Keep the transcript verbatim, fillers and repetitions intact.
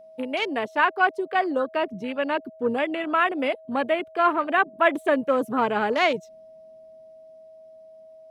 एहने नशा कऽ चुकल लोकक जीवनक पुनर्निर्माणमे मदति कऽ हमरा बड्ड सन्तोष भऽ रहल अछि।